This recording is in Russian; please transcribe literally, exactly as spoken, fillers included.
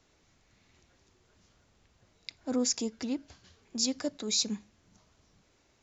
русский клип дико тусим